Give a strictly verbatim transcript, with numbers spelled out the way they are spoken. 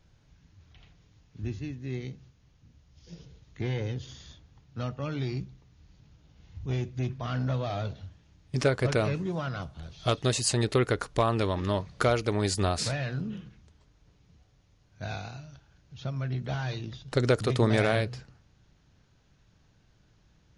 This is the case not only with the Pandavas. Итак, это относится не только к пандавам, но к каждому из нас. Когда кто-то умирает,